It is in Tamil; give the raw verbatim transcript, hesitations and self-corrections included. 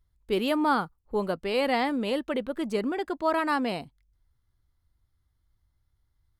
பெரியம்மா, உங்க பேரன் மேல் படிப்புக்கு ஜெர்மனுக்கு போறானாமே.